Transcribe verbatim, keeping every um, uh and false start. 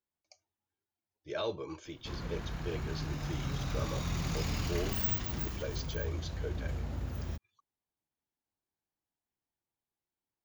The album features Ed Big as The Thieves' drummer, Bobby Paul replaced James Kottak.